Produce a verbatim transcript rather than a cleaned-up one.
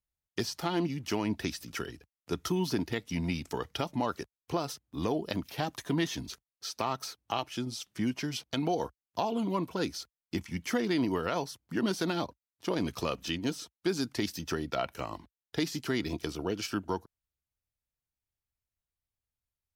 It's time you join tastytrade, the tools and tech you need for a tough market, plus low and capped commissions, stocks, options, futures, and more, all in one place. If you trade anywhere else, you're missing out. Join the club, genius. Visit tasty trade dot com. tastytrade Incorporated is a registered broker.